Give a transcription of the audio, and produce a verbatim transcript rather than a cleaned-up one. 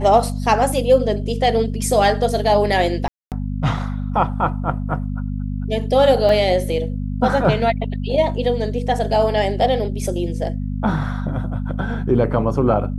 dos, jamás iría a un dentista en un piso alto cerca de una ventana. Es todo lo que voy a decir. Cosas que no haría en la vida, ir a un dentista cerca de una ventana en un piso quince. Y la cama solar.